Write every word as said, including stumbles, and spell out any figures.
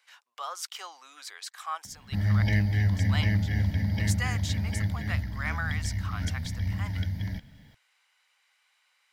buzzkill losers constantly correcting people's language. Instead, she makes the point that grammar is context-dependent.